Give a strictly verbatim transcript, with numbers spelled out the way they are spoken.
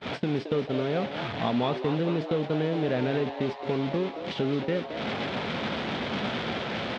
miss అవుతున్నాయో, ఆ marks ఎందుకు మిస్ అవుతున్నాయో మీరు అనలైజ్ చేసుకుంటూ చదివితే